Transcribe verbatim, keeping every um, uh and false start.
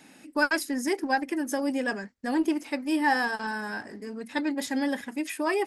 كويس في الزيت، وبعد كده تزودي لبن. لو انتي بتحبيها بتحبي البشاميل خفيف شوية